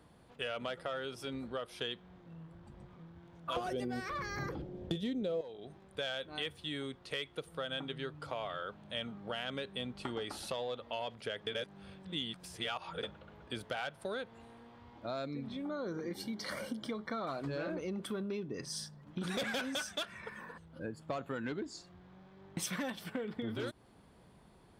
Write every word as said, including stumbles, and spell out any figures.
Yeah, my car is in rough shape. Oh, been... Did you know that no. if you take the front end of your car and ram it into a solid object, it is bad for it? Um, Did you know that if you take your car and yeah. ram it into Anubis, he loses? It's bad for Anubis? It's bad for Anubis.